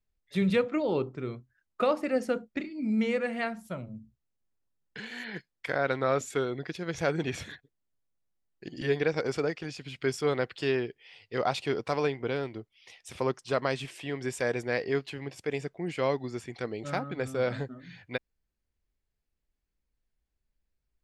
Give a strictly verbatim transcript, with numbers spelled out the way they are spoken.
De um dia pro outro, qual seria a sua primeira reação? Cara, nossa, eu nunca tinha pensado nisso. E é engraçado, eu sou daquele tipo de pessoa, né? Porque eu acho que eu tava lembrando, você falou que já mais de filmes e séries, né? Eu tive muita experiência com jogos, assim, também, sabe? Nessa, Aham.